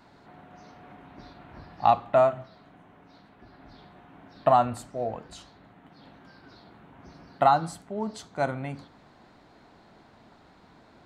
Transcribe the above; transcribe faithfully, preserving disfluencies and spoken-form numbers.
after transpose, transpose करने